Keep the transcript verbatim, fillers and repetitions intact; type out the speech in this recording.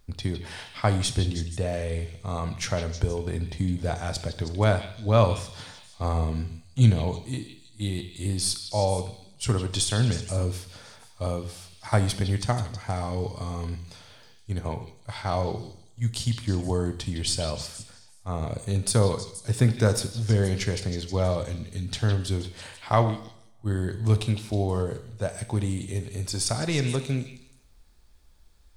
into how you spend your day, um, try to build into that aspect of we- wealth, um, you know, it, it is all sort of a discernment of of how you spend your time, how, um, you know, how you keep your word to yourself. Uh, and so I think that's very interesting as well in, in terms of how we're looking for the equity in, in society and looking